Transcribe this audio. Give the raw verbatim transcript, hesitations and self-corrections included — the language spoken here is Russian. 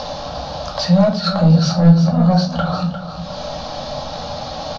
Цвятовская и Астрахань.